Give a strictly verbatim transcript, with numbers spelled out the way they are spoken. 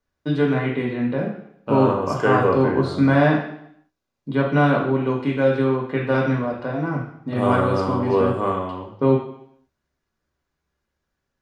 जो night agent है हाँ, वो, हाँ तो स्काई हाँ। उसमें जो अपना वो लोकी का जो किरदार निभाता है ना ये हाँ मार्वल्स हाँ मूवीज वो में, हाँ। तो